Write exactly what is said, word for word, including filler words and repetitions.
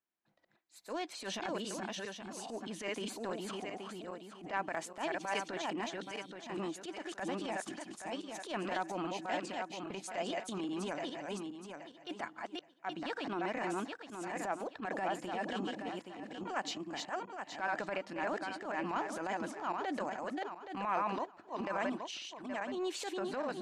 Стоит все же объяснить Ху из этой истории Ху, дабы расставить все точки над «и», внести, так сказать, ясность, с кем дорогому читателю предстоит иметь дело. Итак, объект номер раз. Зовут Маргарита Евгеньевна. Младшенькая. Как говорят в народе, мал золотых да дорого. Мал лоб да вонюч. И не все то золото